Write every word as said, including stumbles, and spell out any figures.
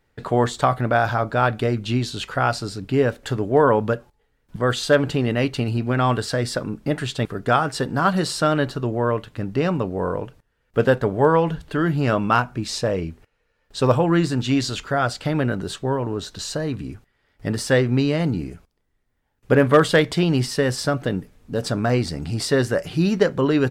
of course, talking about how God gave Jesus Christ as a gift to the world. But verse seventeen and eighteen, he went on to say something interesting. For God sent not his Son into the world to condemn the world, but that the world through him might be saved. So the whole reason Jesus Christ came into this world was to save you, and to save me and you. But in verse eighteen, he says something that's amazing. He says that he that believeth